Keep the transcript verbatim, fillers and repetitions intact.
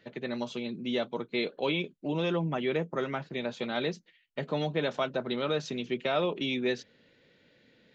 que tenemos hoy en día, porque hoy uno de los mayores problemas generacionales es como que le falta primero de significado y de